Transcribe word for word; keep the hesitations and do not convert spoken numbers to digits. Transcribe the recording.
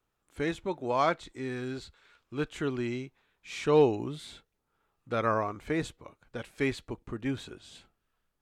Facebook Watch is literally shows that are on Facebook, that Facebook produces.